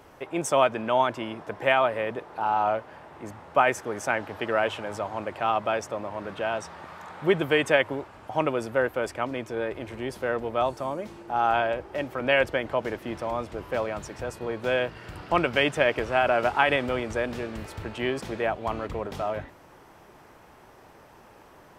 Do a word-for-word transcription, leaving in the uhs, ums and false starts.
Inside the ninety, the powerhead uh, is basically the same configuration as a Honda car based on the Honda Jazz. With the V TEC, Honda was the very first company to introduce variable valve timing, uh, and from there it's been copied a few times, but fairly unsuccessfully. The Honda V TEC has had over eighteen million engines produced without one recorded failure.